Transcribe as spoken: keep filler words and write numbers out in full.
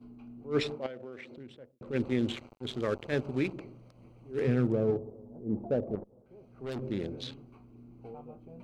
verse by verse through Second Corinthians. This is our tenth week. We're in a row in Second Corinthians.